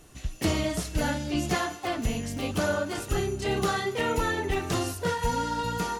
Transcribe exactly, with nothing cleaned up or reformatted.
This fluffy stuff that makes me glow, this winter wonder wonderful stuff.